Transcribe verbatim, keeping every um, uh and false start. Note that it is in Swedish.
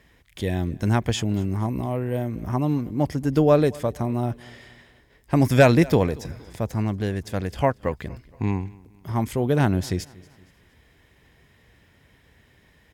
Och, eh, den här personen, han har, eh, han har mått lite dåligt för att han har han mått väldigt dåligt för att han har blivit väldigt heartbroken. Mm. Han frågade här nu sist: